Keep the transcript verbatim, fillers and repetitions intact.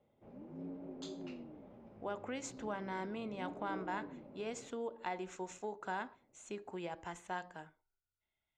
Wakristo wanaamini ya kwamba Yesu alifufuka siku ya Pasaka.